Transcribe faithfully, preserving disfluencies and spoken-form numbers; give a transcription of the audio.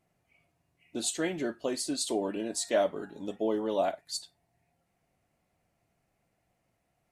The stranger placed his sword in its scabbard, and the boy relaxed.